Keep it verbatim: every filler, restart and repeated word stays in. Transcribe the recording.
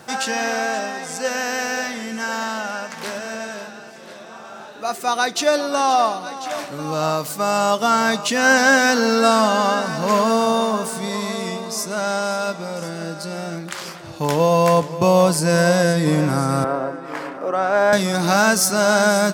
زينب وفقك الله وفقك الله في صبر جنگ حب زينب رأي حسد